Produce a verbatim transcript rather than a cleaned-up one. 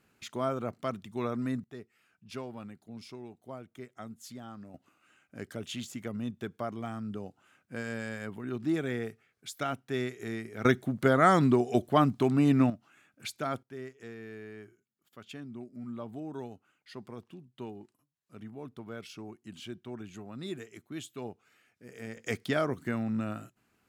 Squadra particolarmente giovane, con solo qualche anziano eh, calcisticamente parlando. Eh, voglio dire, state eh, recuperando o quantomeno state eh, facendo un lavoro soprattutto rivolto verso il settore giovanile, e questo eh, è chiaro che è un